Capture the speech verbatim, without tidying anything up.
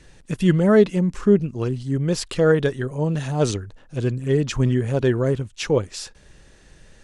If you married imprudently, you miscarried at your own hazard at an age when you had a right of choice.